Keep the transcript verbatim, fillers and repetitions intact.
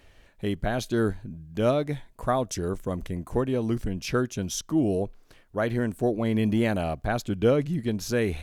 Hey, Pastor Doug Croucher from Concordia Lutheran Church and School right here in Fort Wayne, Indiana. Pastor Doug, you can say